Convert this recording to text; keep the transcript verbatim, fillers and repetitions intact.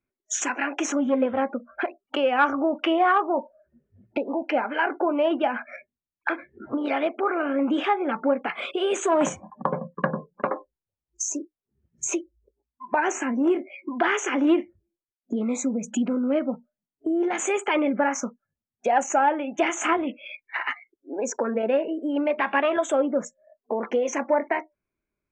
Sabrán que soy el Lebrato. ¿Qué hago? ¿Qué hago? Tengo que hablar con ella. Ah, miraré por la rendija de la puerta. ¡Eso es! Sí, sí. Va a salir, va a salir. Tiene su vestido nuevo y la cesta en el brazo. Ya sale, ya sale. Me esconderé y me taparé los oídos, porque esa puerta